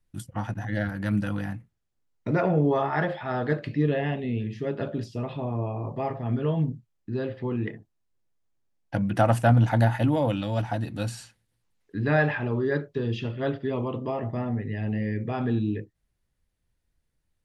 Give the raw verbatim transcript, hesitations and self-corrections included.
بصراحة دي حاجة جامدة أوي يعني. لا هو عارف حاجات كتيرة يعني، شوية أكل الصراحة بعرف أعملهم زي الفل يعني. طب بتعرف تعمل حاجة حلوة ولا هو الحادق بس؟ لا الحلويات شغال فيها برضه، بعرف أعمل يعني، بعمل